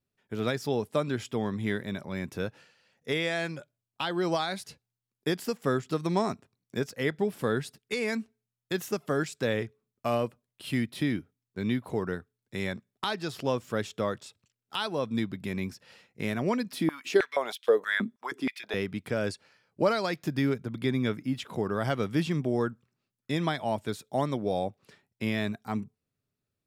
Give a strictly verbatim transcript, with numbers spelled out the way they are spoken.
There's a nice little thunderstorm here in Atlanta. And I realized it's the first of the month. It's April first, and it's the first day of Q two, the new quarter. And I just love fresh starts. I love new beginnings. And I wanted to share a bonus program with you today because what I like to do at the beginning of each quarter, I have a vision board in my office on the wall, and I'm